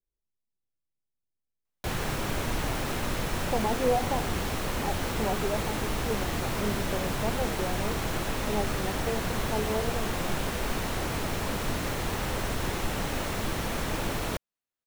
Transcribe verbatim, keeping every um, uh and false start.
¿Cómo así bastante? Ah, ¿cómo así bastante influencia en diferentes regiones, en algunas cosas es calor, en algunas